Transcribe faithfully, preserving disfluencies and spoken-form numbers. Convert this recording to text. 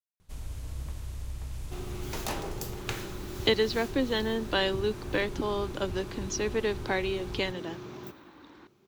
It is represented by Luc Berthold of the Conservative Party of Canada.